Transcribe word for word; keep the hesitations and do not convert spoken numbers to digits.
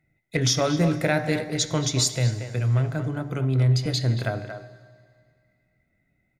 El sòl del cràter és consistent, però manca d'una prominència central.